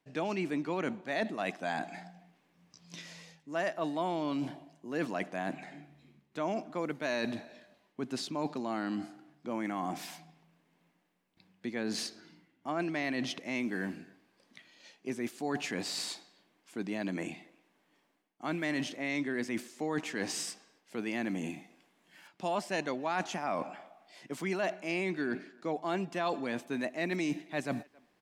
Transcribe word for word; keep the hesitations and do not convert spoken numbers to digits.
Don't even go to bed like that, let alone live like that. Don't go to bed with the smoke alarm going off, because unmanaged anger is a fortress for the enemy. Unmanaged anger is a fortress for the enemy. Paul said to watch out. If we let anger go undealt with, then the enemy has a